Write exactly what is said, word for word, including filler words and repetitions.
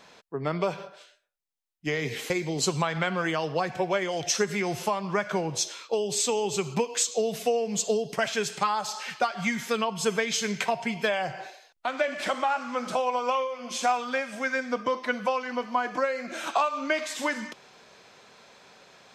Remember? Yea, fables of my memory, I'll wipe away all trivial fun records, all sores of books, all forms, all pressures past, that youth and observation copied there. And then commandment all alone shall live within the book and volume of my brain, unmixed with